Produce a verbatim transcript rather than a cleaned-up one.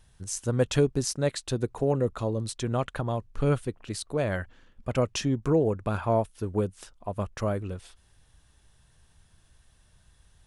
The metopes next to the corner columns do not come out perfectly square, but are too broad by half the width of a triglyph.